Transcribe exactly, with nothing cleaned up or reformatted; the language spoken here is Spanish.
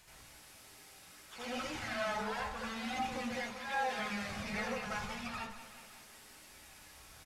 Fue se graduó con una licenciatura de la Universidad de París.